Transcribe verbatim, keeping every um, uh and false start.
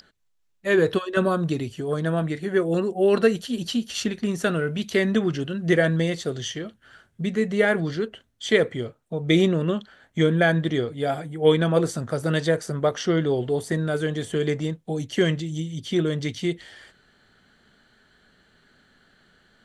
Evet, oynamam gerekiyor. Oynamam gerekiyor ve onu, orada iki, iki kişilikli insan var. Bir kendi vücudun direnmeye çalışıyor. Bir de diğer vücut şey yapıyor. O beyin onu yönlendiriyor. Ya oynamalısın, kazanacaksın. Bak şöyle oldu. O senin az önce söylediğin o iki önce iki yıl önceki